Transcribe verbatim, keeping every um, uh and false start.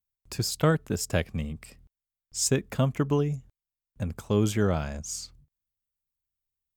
To start this technique, sit comfortably and close your eyes.